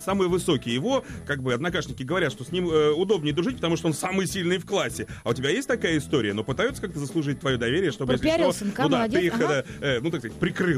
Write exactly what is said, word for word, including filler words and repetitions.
самый высокий. Его, как бы, однокашники говорят, что с ним э, удобнее дружить, потому что он самый сильный в классе. А у тебя есть такая история? Но пытаются как-то заслужить твое доверие, чтобы, если что, ну да, ты их, ага. э, ну, так сказать, прикрыл.